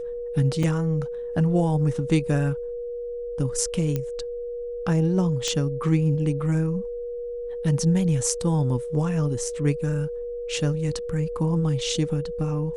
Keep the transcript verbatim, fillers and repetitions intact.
and young and warm with vigour, though scathed, I long shall greenly grow, and many a storm of wildest rigour shall yet break o'er my shivered bough.